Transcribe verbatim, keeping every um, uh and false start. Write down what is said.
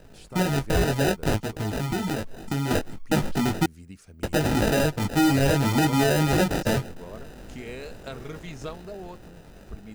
Está a viver a sua família e pior, vida e família. Agora, que é a revisão da outra.